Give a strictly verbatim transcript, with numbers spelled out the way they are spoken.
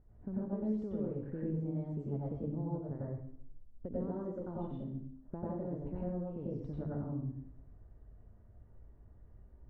Her mother's story of crazy Nancy had taken hold of her, but not as a caution, rather as a parallel case to her own.